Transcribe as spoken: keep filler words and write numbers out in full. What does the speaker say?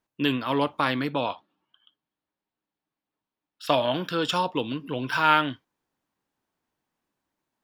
หนึ่งเอารถไปไม่บอกสองเธอชอบหลงหลงทาง